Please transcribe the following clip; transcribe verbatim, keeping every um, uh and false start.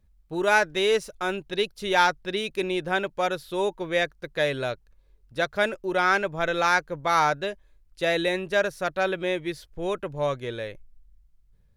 पूरा देश अंतरिक्ष यात्रीक निधन पर शोक व्यक्त कयलक जखन उड़ान भरलाक बाद चैलेंजर शटलमे विस्फोट भऽ गेलै।